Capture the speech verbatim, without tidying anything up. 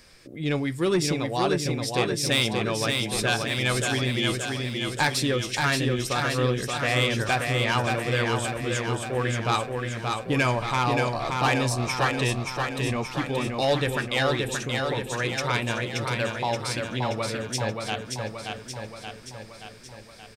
You know, we've really you seen know, a lot really of things stay the same, you know, like you said. I mean, I was reading the Axios China newsletter earlier today, and Bethany Allen over there was, was reporting about, you know, how Biden has instructed, you know, people in all different areas to incorporate China into their policy, you know, whether it's